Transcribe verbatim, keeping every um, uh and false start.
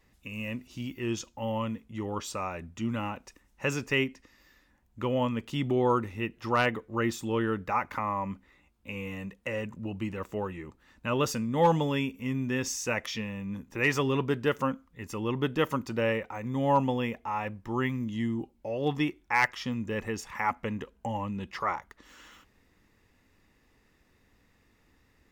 and he is on your side. Do not hesitate. Go on the keyboard, hit drag race lawyer dot com, and Ed will be there for you. Now listen, normally in this section, today's a little bit different. It's a little bit different today. I normally, I bring you all the action that has happened on the track.